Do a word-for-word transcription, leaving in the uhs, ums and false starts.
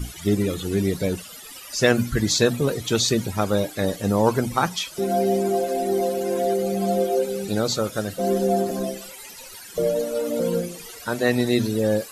videos are really about. Sounded pretty simple. It just seemed to have a, a an organ patch, you know, so kind of, and then you needed a